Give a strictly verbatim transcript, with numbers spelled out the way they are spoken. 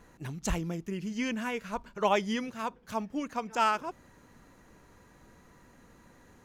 น้ำใจไมตรีที่ยื่นให้ครับรอยยิ้มครับคำพูดคำจาครับ